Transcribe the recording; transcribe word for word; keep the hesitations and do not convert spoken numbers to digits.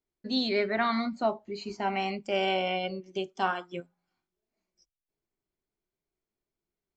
dire, però non so precisamente nel dettaglio.